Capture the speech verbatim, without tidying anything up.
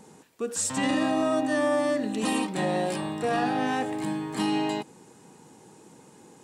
but still they lead me back.